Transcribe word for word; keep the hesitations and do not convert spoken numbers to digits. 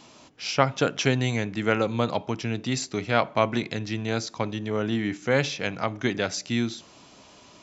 structured training and development opportunities to help public engineers continually refresh and upgrade their skills